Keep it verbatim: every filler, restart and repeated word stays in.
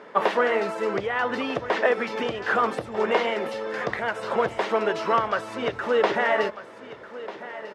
My friends, in reality, everything comes to an end. Consequences from the drama, see a clear pattern.